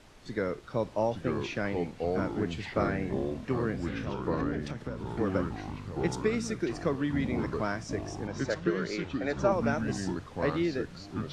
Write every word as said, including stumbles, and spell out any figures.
ago called All Things Shining, uh, which is by Dorrance. I've talked about it before, but it's basically it's called rereading the classics in a secular age, and it's all about this idea that